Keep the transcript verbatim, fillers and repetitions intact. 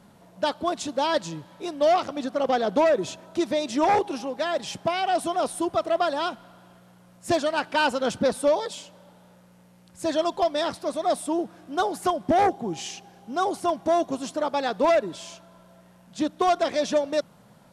da quantidade enorme de trabalhadores que vêm de outros lugares para a Zona Sul para trabalhar, seja na casa das pessoas, seja no comércio da Zona Sul. Não são poucos, não são poucos os trabalhadores de toda a região metropolitana